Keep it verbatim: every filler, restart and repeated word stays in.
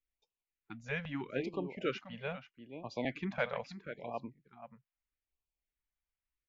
Hat Silvio alte Computerspiele aus seiner Kindheit ausgegraben.